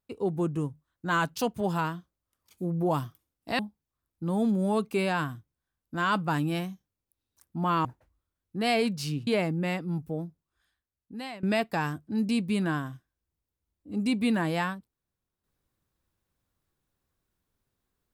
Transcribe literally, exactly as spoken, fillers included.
obodo na-achụpụ ha ugbu a na ụmụ nwoke a na-abanye ma na-eji ya eme mpụ, na-eme ka ndị bi na ndị bi na ya